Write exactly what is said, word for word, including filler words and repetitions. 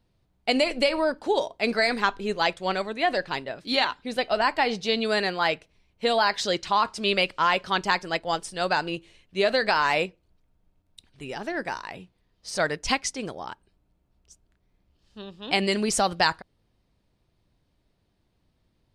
And they they were cool. And Graham, happy, he liked one over the other, kind of. Yeah. He was like, oh, that guy's genuine, and, like, he'll actually talk to me, make eye contact, and, like, wants to know about me. The other guy, the other guy started texting a lot. Mm-hmm. And then we saw the background.